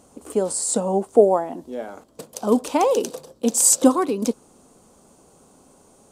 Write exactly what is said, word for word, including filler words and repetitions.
It feels so foreign. Yeah. Okay, it's starting to...